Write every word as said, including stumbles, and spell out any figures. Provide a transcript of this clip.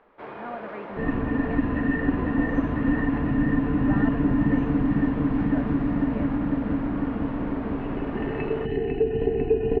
No other reason to